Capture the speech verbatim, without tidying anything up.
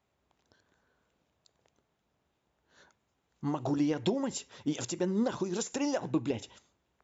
могу ли я думать я в тебя нахуй расстрелял бы блядь